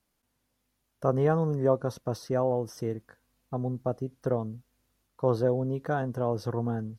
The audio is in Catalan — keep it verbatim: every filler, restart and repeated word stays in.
Tenien un lloc especial al circ, amb un petit tron, cosa única entre els romans.